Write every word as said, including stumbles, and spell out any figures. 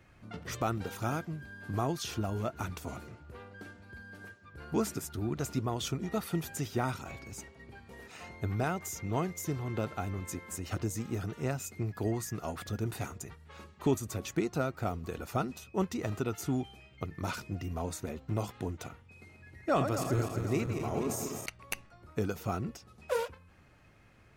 Spannende Fragen, mausschlaue Antworten. Wusstest du, dass die Maus schon über fünfzig Jahre alt ist? Im März neunzehnhunderteinundsiebzig hatte sie ihren ersten großen Auftritt im Fernsehen. Kurze Zeit später kamen der Elefant und die Ente dazu und machten die Mauswelt noch bunter. Ja, und was gehört neben Maus? Elefant,